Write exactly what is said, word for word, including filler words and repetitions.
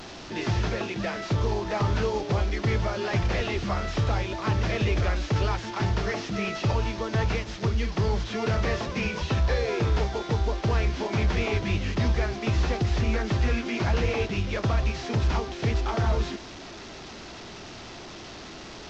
This belly dance go down low on the river like elephant. Style and elegance, class and prestige. All you gonna get when you groove to the vestige. Hey, wine for me baby. You can be sexy and still be a lady. Your body suits outfit arouse